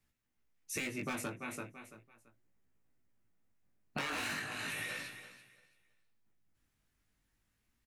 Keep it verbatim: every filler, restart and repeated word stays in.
Sí, sí pasa, pasa, pasa, pasa. Ah,